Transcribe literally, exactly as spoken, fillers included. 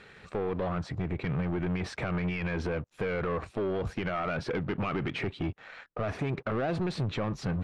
forward line significantly with a miss coming in as a third or a fourth. You know, I don't, so it might be a bit tricky. But I think Erasmus and Johnson